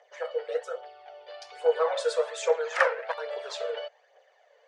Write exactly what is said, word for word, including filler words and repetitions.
complète. Il faut vraiment que ça soit fait sur mesure par des professionnels.